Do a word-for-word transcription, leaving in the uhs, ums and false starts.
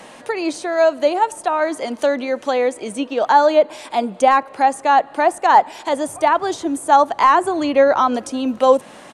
Pretty sure of. They have stars in third-year players Ezekiel Elliott and Dak Prescott. Prescott has established himself as a leader on the team, both